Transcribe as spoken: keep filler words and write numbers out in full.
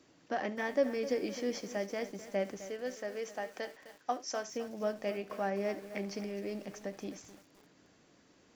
But another major issue she suggests is that the civil service started outsourcing work that required engineering expertise.